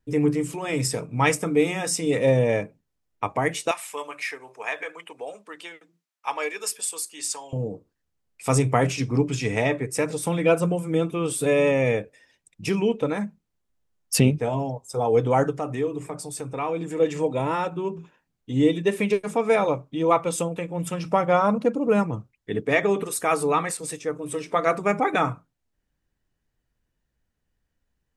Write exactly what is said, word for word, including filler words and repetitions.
tem muita influência, mas também, assim, é, a parte da fama que chegou pro rap é muito bom, porque a maioria das pessoas que são, que fazem parte de grupos de rap, etcétera, são ligados a movimentos, é, de luta, né? Sim, Então, sei lá, o Eduardo Tadeu, do Facção Central, ele virou advogado e ele defende a favela. E a pessoa não tem condição de pagar, não tem problema. Ele pega outros casos lá, mas se você tiver condição de pagar, tu vai pagar.